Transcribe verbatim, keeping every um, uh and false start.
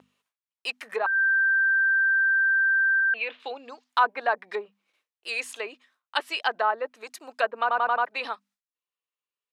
ਇੱਕ ਗ੍ਰਾਹਕ ਈਅਰਫੋਨ ਨੂੰ ਅੱਗ ਲੱਗ ਗਈ, ਇਸ ਲਈ ਅਸੀਂ ਅਦਾਲਤ ਵਿੱਚ ਮੁਕੱਦਮਾ ਕਰਦੇ ਹਾਂ।